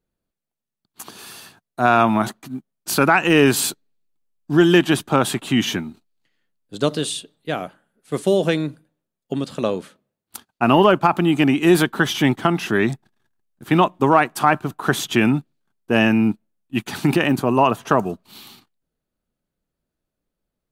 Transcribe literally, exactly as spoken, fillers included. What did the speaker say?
Um, so that is religious persecution. Dus dat is ja, vervolging om het geloof. And although Papua New Guinea is a Christian country, if you're not the right type of Christian, then you can get into a lot of trouble.